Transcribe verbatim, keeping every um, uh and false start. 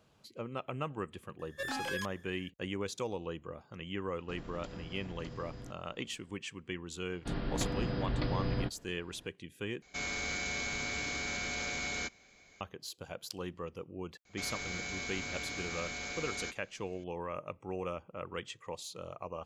a, n- a number of different Libras. So there may be a U S dollar Libra and a Euro Libra and a Yen Libra, uh, each of which would be reserved possibly one-to-one against their respective fiat. Markets, perhaps Libra, that would be something that would be perhaps a bit of a, whether it's a catch-all or a, a broader uh, reach across uh, other